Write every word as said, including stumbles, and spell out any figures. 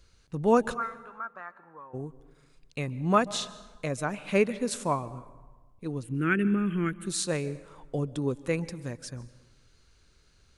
The boy climbed on my back and rode, and much as I hated his father, it was not in my heart to say or do a thing to vex him.